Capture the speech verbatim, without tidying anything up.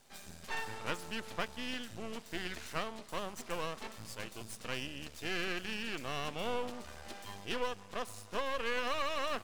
Разбив факель, бутыль шампанского, сойдут строители на мол. И вот просторы